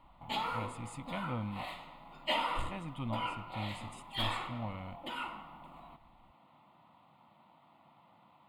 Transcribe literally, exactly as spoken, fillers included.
Voilà, c'est, c'est quand même euh, très étonnant cette, cette situation. Euh,